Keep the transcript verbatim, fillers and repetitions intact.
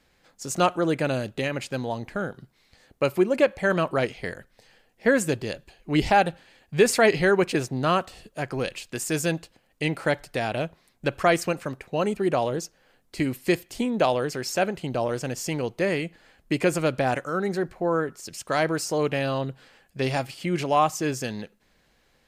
So it's not really going to damage them long term. But if we look at Paramount right here, here's the dip. We had this right here, which is not a glitch. This isn't incorrect data. The price went from twenty-three dollars to fifteen dollars or seventeen dollars in a single day because of a bad earnings report, subscribers slow down, they have huge losses in